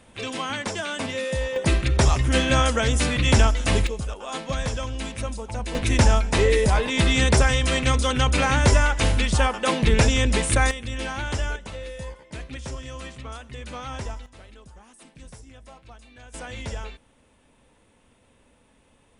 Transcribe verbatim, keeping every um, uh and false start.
The war done, yeah. Mackerel and rice with dinner. Pick up the war boil down with some butter put in her. Hey, holiday time we not gonna plaza. The shop down the lane beside the ladder. Yeah. Let me show you which part the border. Try no cross if you see a papa on the side, yeah.